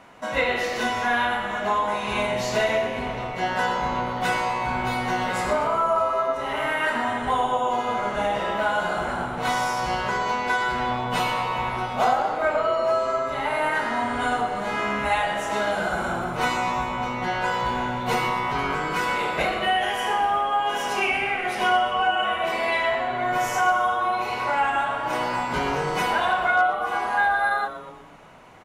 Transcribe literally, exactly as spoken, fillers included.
Distant time on the interstate, it's rolled down more than it runs. A road down knowing that it's done. If it does all his tears, nobody ever saw me cry. I broke down.